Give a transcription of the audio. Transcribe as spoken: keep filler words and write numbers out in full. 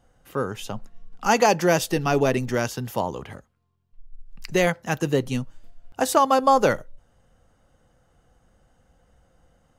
first, so I got dressed in my wedding dress and followed her. There, at the venue, I saw my mother.